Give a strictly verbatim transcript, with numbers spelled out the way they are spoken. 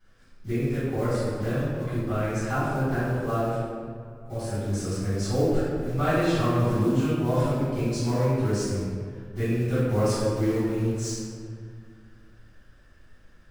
The intercourse with them occupies half the time of life. Constantly suspends hope, and by the charm of illusion often becomes more interesting than intercourse with real beings.